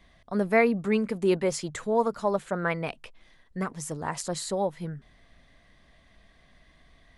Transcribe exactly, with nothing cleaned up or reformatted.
On the very brink of the abyss, he tore the collar from my neck, and that was the last I saw of him.